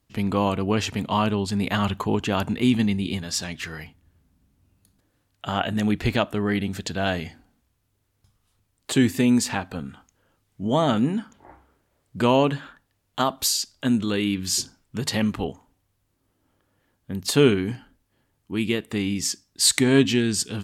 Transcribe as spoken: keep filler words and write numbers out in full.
God are worshipping idols in the outer courtyard and even in the inner sanctuary. Uh, and then we pick up the reading for today. Two things happen. One, God ups and leaves the temple. And two, we get these scourges of